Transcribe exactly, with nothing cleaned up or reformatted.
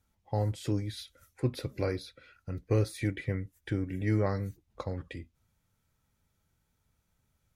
Honsui's food supplies and pursued him to Luoyang County.